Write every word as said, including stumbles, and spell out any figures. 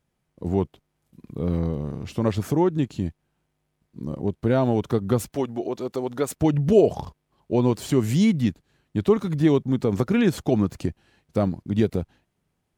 вот, э, что наши сродники, вот прямо вот как Господь, вот это вот Господь Бог, Он вот все видит, не только где вот мы там закрылись в комнатке, там где-то,